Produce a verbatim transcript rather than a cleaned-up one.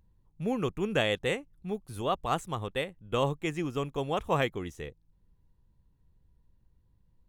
মোৰ নতুন ডায়েটে মোক যোৱা পাঁচ মাহতে দহ কেজি ওজন কমোৱাত সহায় কৰিছে।